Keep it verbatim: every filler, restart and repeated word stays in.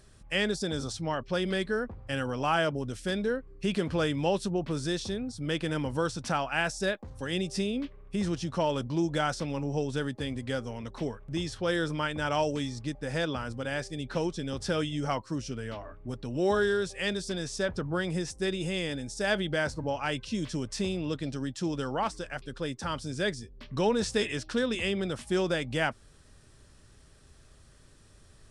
Anderson is a smart playmaker and a reliable defender. He can play multiple positions, making him a versatile asset for any team. He's what you call a glue guy, someone who holds everything together on the court. These players might not always get the headlines, but ask any coach and they'll tell you how crucial they are. With the Warriors, Anderson is set to bring his steady hand and savvy basketball I Q to a team looking to retool their roster after Klay Thompson's exit. Golden State is clearly aiming to fill that gap.